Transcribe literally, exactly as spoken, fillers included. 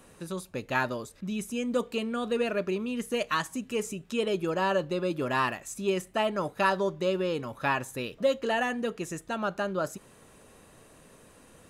esos pecados, diciendo que no debe reprimirse, así que si quiere llorar debe llorar, si está enojado debe enojarse, declarando que se está matando así